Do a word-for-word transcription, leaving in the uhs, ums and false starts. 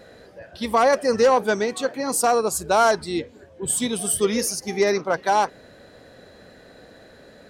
que vai atender, obviamente, a criançada da cidade, os filhos dos turistas que vierem para cá.